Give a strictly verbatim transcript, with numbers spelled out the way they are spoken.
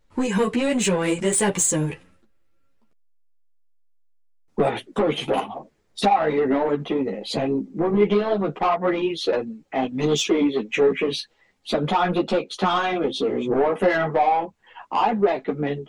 We hope you enjoy this episode. Well, first of all, sorry you're going through this. And when you're dealing with properties and, and ministries and churches, sometimes it takes time. It's, there's warfare involved. I'd recommend